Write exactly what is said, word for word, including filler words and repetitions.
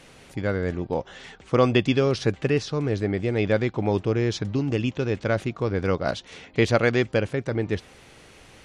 cidade de Lugo. Foron detidos tres homes de mediana idade como autores dun delito de tráfico de drogas. Esa rede perfectamente